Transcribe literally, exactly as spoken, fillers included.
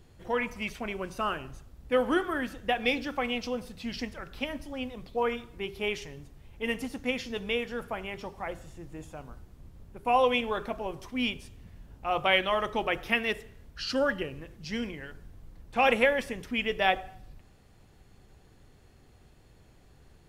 according to these twenty-one signs. There are rumors that major financial institutions are canceling employee vacations in anticipation of major financial crises this summer. The following were a couple of tweets uh, by an article by Kenneth Shorgan, Junior Todd Harrison tweeted that